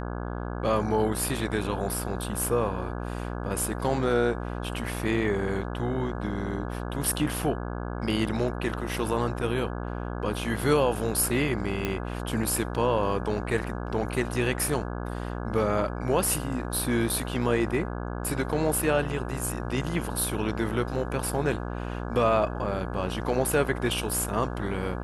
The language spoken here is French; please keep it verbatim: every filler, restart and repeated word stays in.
Bah, moi aussi, j'ai déjà ressenti ça. euh. Bah, c'est comme euh, si tu fais euh, tout de tout ce qu'il faut, mais il manque quelque chose à l'intérieur. Bah, tu veux avancer, mais tu ne sais pas dans quelle dans quelle direction. Bah, moi, si ce, ce qui m'a aidé, c'est de commencer à lire des, des livres sur le développement personnel. Bah, euh, bah, j'ai commencé avec des choses simples. euh,